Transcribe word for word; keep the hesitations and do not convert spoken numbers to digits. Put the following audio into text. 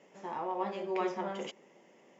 I want want to go one time church